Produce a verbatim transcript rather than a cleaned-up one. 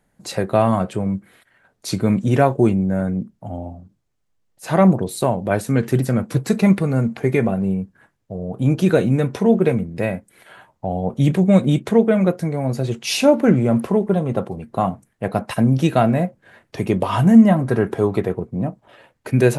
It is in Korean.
제가 좀 지금 일하고 있는, 어, 사람으로서 말씀을 드리자면 부트캠프는 되게 많이, 어, 인기가 있는 프로그램인데, 어, 이 부분, 이 프로그램 같은 경우는 사실 취업을 위한 프로그램이다 보니까 약간 단기간에 되게 많은 양들을 배우게 되거든요. 근데